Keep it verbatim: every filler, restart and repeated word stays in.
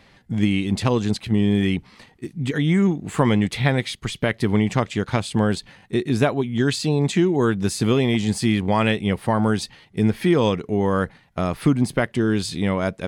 the intelligence community. Are you, from a Nutanix perspective, when you talk to your customers, is that what you're seeing too, or the civilian agencies want it? You know, farmers in the field or uh, food inspectors, you know, at,